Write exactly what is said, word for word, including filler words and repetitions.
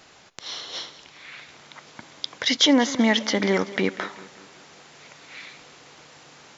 причина смерти lil peep